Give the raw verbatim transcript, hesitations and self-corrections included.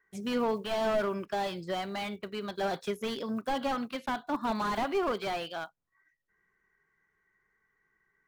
भी हो गया है और उनका एंजॉयमेंट भी मतलब अच्छे से ही, उनका क्या, उनके साथ तो हमारा भी हो जाएगा।